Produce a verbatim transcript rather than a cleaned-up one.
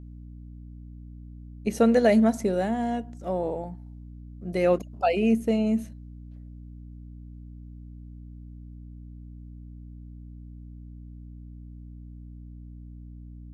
¿Y son de la misma ciudad o de otros países?